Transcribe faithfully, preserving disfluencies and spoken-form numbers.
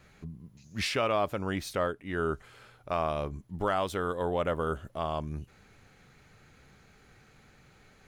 shut off and restart your uh, browser or whatever. Um,